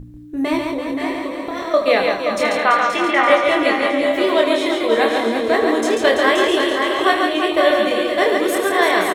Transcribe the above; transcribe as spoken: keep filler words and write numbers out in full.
मैं हो गया जब कास्टिंग डायरेक्टर ने मूवी ऑडिशन पूरा होने पर मुझे बधाई दी और मेरी तरफ देखकर मुस्कुराया।